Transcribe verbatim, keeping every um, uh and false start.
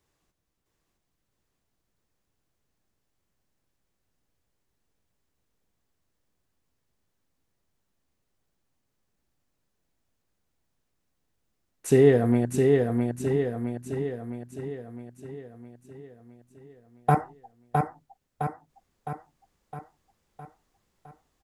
Sí, a mí, sí, a mí, sí, a mí, sí, a mí, sí, a mí, sí, a mí, sí, a mí, sí, a mí, sí, a mí,